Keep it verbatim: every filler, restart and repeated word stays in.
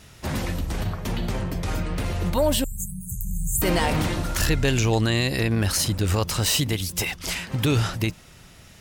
Bonjour, c'est Nag. Très belle journée et merci de votre fidélité. Deux des